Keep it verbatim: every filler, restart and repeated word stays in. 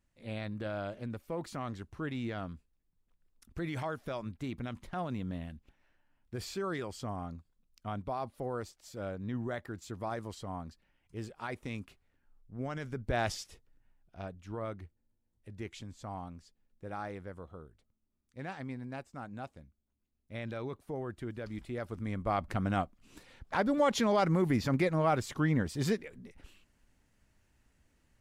And uh, and the folk songs are pretty um, pretty heartfelt and deep. And I'm telling you, man, the Serial song on Bob Forrest's uh, new record, Survival Songs, is, I think, one of the best uh, drug addiction songs that I have ever heard. And I, I mean, and that's not nothing. And uh, look forward to a W T F with me and Bob coming up. I've been watching a lot of movies. I'm getting a lot of screeners. Is it...